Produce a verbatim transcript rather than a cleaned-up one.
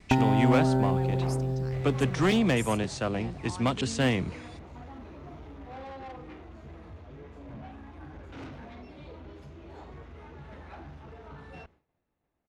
U S market, but the dream Avon is selling is much the same.